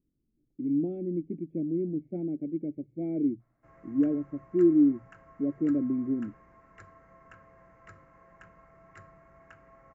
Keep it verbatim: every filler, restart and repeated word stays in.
Imani ni kitu cha muhimu sana katika safari ya wasafiri wa kwenda mbinguni.